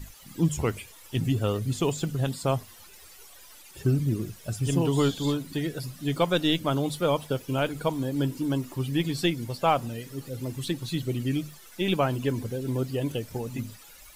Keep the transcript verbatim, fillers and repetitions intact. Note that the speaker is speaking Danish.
udtryk, end vi havde. Vi så simpelthen så kedelige ud. Altså, vi Jamen, så... du, du, det, altså, det kan godt være, at det ikke var nogen svær opskrift, United kom med, men de, man kunne virkelig se den fra starten af. Ikke? Altså, man kunne se præcis, hvad de ville hele vejen igennem på den måde, de angreb på. Og det,